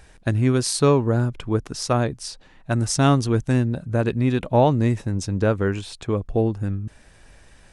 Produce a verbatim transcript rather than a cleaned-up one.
And he was so rapt with the sights and the sounds within that it needed all Nathan's endeavors to uphold him.